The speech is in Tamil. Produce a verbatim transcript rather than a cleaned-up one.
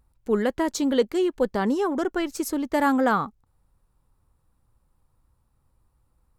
புள்ளத்தாச்சிங்களுக்கு இப்போ தனியா உடற்பயிற்சி சொல்லித் தராங்களாம்.